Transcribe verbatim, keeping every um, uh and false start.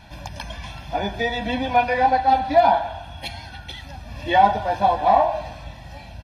अरे तेरी बीवी मनरेगा में काम किया है, किया तो पैसा उठाओ।